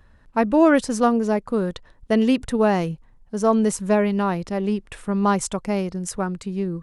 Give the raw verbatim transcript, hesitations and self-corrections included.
I bore it as long as I could, then leaped away, as on this very night I leaped from my stockade and swam to you.